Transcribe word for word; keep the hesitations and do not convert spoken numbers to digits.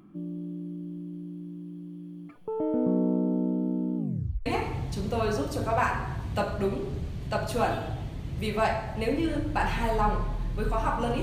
Chúng tôi giúp cho các bạn tập đúng, tập chuẩn. Vì vậy, nếu như bạn hài lòng với khóa học Learn